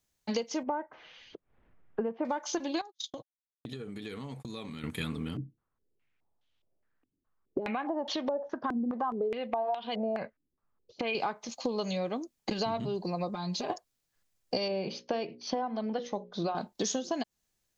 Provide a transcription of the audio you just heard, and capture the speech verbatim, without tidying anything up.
Letterboxd Letterboxd'ı biliyor musun? Biliyorum biliyorum ama kullanmıyorum kendim ya. Ya ben de Letterboxd'ı pandemiden beri bayağı hani şey aktif kullanıyorum. Hı Güzel bir hı. uygulama bence. Ee, işte şey anlamında çok güzel. Düşünsene